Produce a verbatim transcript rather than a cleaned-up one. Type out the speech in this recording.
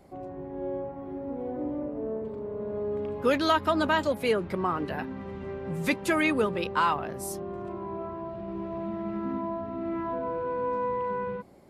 Good luck on the battlefield, Commander. Victory will be ours.